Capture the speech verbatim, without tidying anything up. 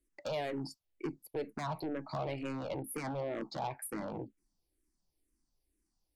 and it's with Matthew McConaughey and Samuel L. Jackson.